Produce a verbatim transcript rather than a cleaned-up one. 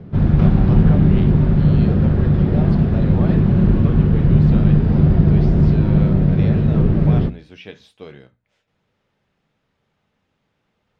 от камней. И такой гигантский таймлайн, в итоге появился iPhone. То есть э, реально важно изучать историю.